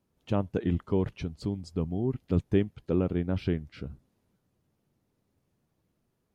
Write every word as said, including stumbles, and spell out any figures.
Chanta il cor chanzuns d'amur dal temp dalla renaschentscha.